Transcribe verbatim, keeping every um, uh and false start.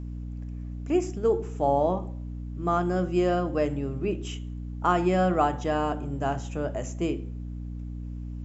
please look for Manervia when you reach Ayer Rajah Industrial Estate